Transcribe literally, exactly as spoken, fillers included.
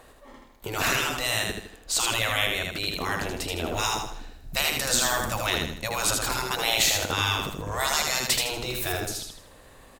You know, how did Saudi Arabia beat Argentina? Well, they deserved the win. It was a combination of really good team defense